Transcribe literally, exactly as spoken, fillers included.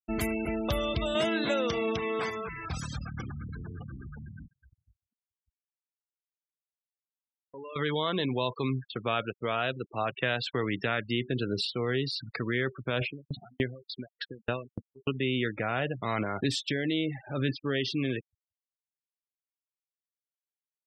Hello, everyone, and welcome to Survive to Thrive, the podcast where we dive deep into the stories of career professionals. I'm your host, Max Mandel. This will be your guide on uh, this journey of inspiration and